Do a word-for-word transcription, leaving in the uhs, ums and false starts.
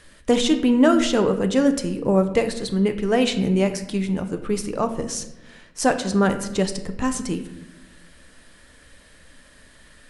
There should be no show of agility or of dexterous manipulation in the execution of the priestly office, such as might suggest a capacity